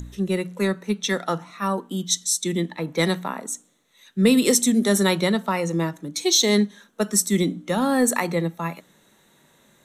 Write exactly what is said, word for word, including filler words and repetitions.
can get a clear picture of how each student identifies. Maybe a student doesn't identify as a mathematician, but the student does identify